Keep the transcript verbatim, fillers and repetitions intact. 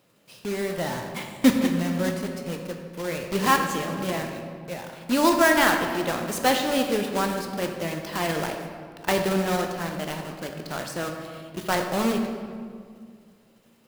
Hear that. Remember to take a break. You have to. Yeah. Yeah. You will burn out if you don't, especially if there's one who's played their entire life. I don't know a time that I haven't played guitar, so if I only